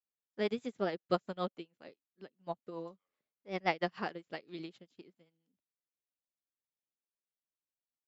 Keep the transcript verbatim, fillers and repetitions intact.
Like this is for like personal things, like like motto. And like the heart is like relationships and